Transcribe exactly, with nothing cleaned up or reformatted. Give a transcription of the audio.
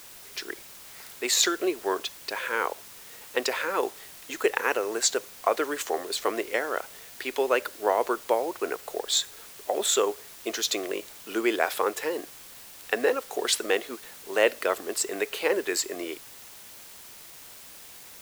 victory. They certainly weren't to Howe. And to Howe, you could add a list of other reformers from the era, people like Robert Baldwin, of course. Also, interestingly, Louis Lafontaine. And then, of course, the men who led governments in the Canadas in the